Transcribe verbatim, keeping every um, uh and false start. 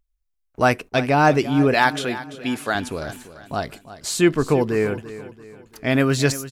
Like a guy that you would actually be friends with. Like, super cool dude. And it was just